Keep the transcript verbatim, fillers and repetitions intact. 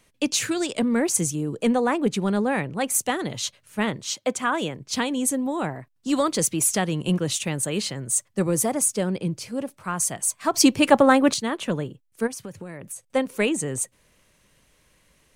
It truly immerses you in the language you want to learn, like Spanish, French, Italian, Chinese, and more. You won't just be studying English translations. The Rosetta Stone intuitive process helps you pick up a language naturally, first with words, then phrases,